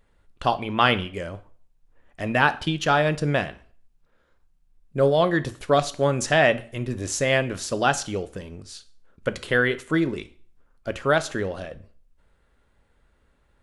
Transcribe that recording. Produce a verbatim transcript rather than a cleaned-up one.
taught me mine ego, and that teach I unto men, no longer to thrust one's head into the sand of celestial things, but to carry it freely, a terrestrial head.